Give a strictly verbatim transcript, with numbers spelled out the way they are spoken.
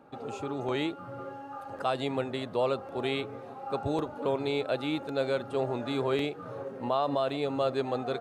तो शुरू हुई काजी मंडी दौलतपुरी कपूर कलोनी अजीत नगर चों हुंदी हुई माँ मारी अम्मा दे मंदिर